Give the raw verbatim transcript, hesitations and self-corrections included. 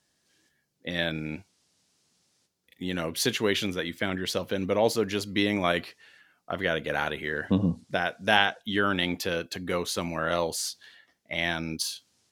in, you know, situations that you found yourself in, but also just being like, I've got to get out of here. Mm-hmm. That, that yearning to, to go somewhere else. And